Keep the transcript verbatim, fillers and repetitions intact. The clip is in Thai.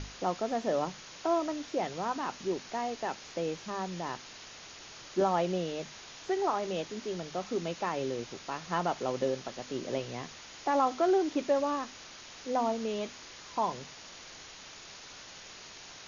เราก็จะเสิร์ชว่าเออมันเขียนว่าแบบอยู่ใกล้กับสเตชันแบบร้อยเมตรซึ่งร้อยเมตรจริงๆมันก็คือไม่ไกลเลยถูกปะถ้าแบบเราเดินปกติอะไรเงี้ยแต่เราก็ลืมคิดไปว่าร้อยเมตรของ